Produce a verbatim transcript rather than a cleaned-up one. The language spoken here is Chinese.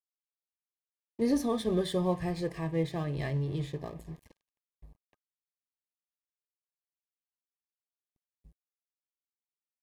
你是从什么时候开始咖啡上瘾啊？你意识到自己？